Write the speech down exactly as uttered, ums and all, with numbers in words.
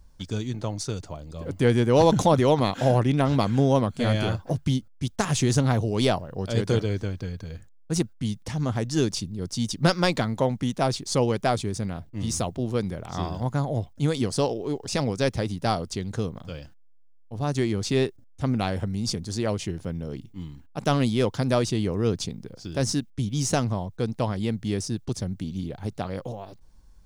一个运动社团，对对对，我看到我嘛，哦，琳琅满目，我嘛惊到，哦，比比大学生还活跃哎，我觉得，欸、对对对对对，而且比他们还热情有激情，卖卖港工比大学所谓大学生啊，比少部分的啦啊、嗯，我看哦，因为有时候我像我在台体大有兼课嘛，对，我发觉有些他们来很明显就是要学分而已，嗯，啊，当然也有看到一些有热情的，是但是比例上哈、哦、跟东海 E M B A 是不成比例啦，还大概哇。